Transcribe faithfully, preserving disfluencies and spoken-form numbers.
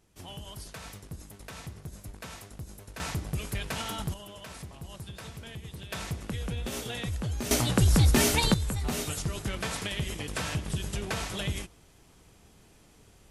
Horse. Look at my horse. My horse is amazing. Give it a lick. It teaches my reason. On the stroke of its mane, it turns into a flame.